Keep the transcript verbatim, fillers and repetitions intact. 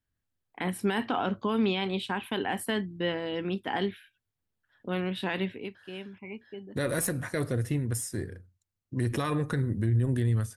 أنا سمعت أرقام، يعني مش عارفة الأسد بمية ألف، ولا مش عارف ايه بكام، حاجات كده. لا الاسد بحاجه و30 بس، بيطلع له ممكن بمليون جنيه مثلا.